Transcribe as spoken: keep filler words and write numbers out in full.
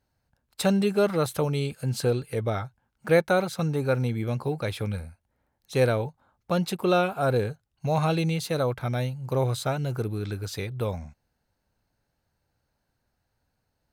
चन्डीगढ़ राजथावनि ओनसोल एबा ग्रेटर चन्डीगढ़नि बिबांखौ गायसनो, जेराव पंचकुला आरो म'हालीनि सेराव थानाय ग्रहसा नोगोरबो लोगोसे दं।